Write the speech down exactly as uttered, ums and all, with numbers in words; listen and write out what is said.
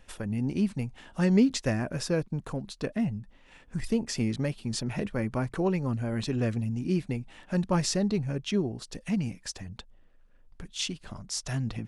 and in the evening I meet there a certain Comte de N, who thinks he is making some headway by calling on her at eleven in the evening, and by sending her jewels to any extent. But she can't stand him,